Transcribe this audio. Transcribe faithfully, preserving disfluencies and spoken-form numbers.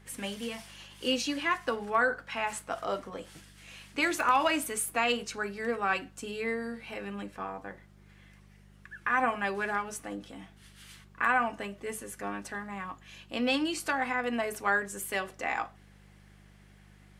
media is you have to work past the ugly. There's always a stage where you're like, dear Heavenly Father, I don't know what I was thinking. I don't think this is going to turn out. And then you start having those words of self-doubt.